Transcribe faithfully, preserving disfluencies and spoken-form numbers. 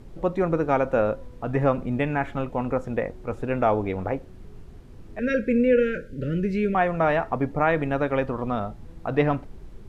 മുപ്പത്തിയൊൻപത് കാലത്ത് അദ്ദേഹം ഇന്ത്യൻ നാഷണൽ കോൺഗ്രസിൻ്റെ പ്രസിഡന്റ് ആവുകയുണ്ടായി. എന്നാൽ പിന്നീട് ഗാന്ധിജിയുമായുണ്ടായ അഭിപ്രായ ഭിന്നതകളെ തുടർന്ന് അദ്ദേഹം